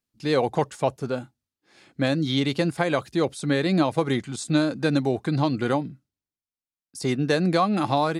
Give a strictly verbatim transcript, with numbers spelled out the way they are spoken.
og kortfattede, men gir ikke en feilaktig oppsummering av forbrytelsene denne boken handler om. Siden den gang har